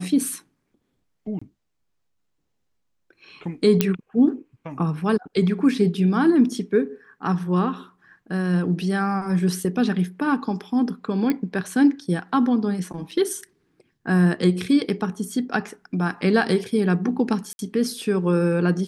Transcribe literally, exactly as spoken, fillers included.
fils. Cool. Comme... Et du coup, Enfin, ah, voilà. Et du coup, j'ai du mal un petit peu à voir, euh, ou bien, je sais pas, j'arrive pas à comprendre comment une personne qui a abandonné son fils euh, écrit et participe. ac- bah, elle a écrit, elle a beaucoup participé sur euh, la